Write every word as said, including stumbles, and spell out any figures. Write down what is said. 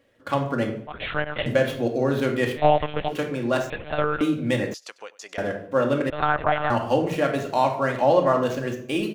comforting shrimp and vegetable orzo dish which took me less than thirty minutes to put together. For a limited time right now, Home Chef is offering all of our listeners eight